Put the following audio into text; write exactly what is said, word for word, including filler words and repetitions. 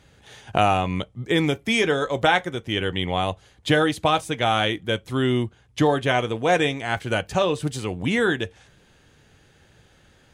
Um, in the theater, or back at the theater, meanwhile, Jerry spots the guy that threw George out of the wedding after that toast, which is a weird...